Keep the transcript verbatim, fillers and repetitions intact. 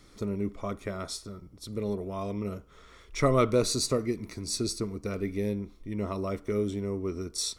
done a new podcast, and it's been a little while. I'm going to try my best to start getting consistent with that again. You know how life goes, you know, with its